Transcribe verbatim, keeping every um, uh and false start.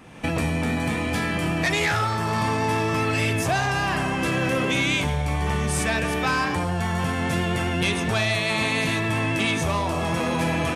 And the only time he's satisfied is when he's on